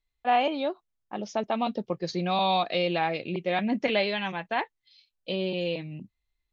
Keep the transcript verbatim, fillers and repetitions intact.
para ellos, a los saltamontes, porque si no, eh, la- literalmente la iban a matar. eh,